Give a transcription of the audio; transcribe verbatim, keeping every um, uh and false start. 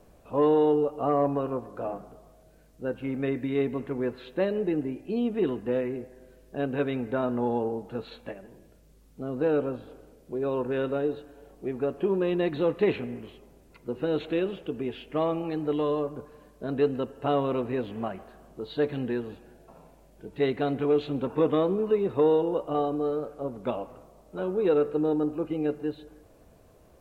whole armor of God, that ye may be able to withstand in the evil day, and having done all to stand. Now there, as we all realize, we've got two main exhortations. The first is to be strong in the Lord and in the power of his might. The second is to take unto us and to put on the whole armor of God. Now we are at the moment looking at this